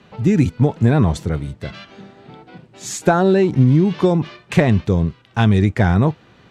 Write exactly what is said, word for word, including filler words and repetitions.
di ritmo nella nostra vita. Stanley Newcomb Kenton, americano,